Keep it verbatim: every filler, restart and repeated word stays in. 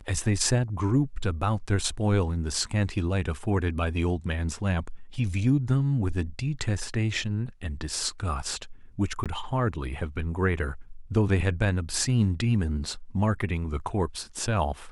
As they sat grouped about their spoil in the scanty light afforded by the old man's lamp, he viewed them with a detestation and disgust which could hardly have been greater, though they had been obscene demons marketing the corpse itself.